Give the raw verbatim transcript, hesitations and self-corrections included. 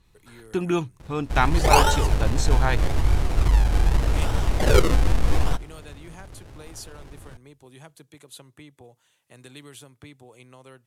tương đương hơn tám mươi ba triệu tấn xê o hai.